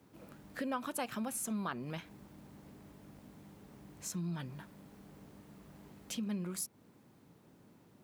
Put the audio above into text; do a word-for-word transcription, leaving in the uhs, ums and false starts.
คือน้องเข้าใจคำว่าสมันไหมสมันนะที่มันรู้สึก